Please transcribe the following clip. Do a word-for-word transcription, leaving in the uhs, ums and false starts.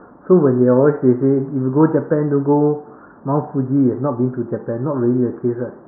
So when they always they say if you go Japan don't go Mount Fuji, you have not been to Japan. Not really the case, right?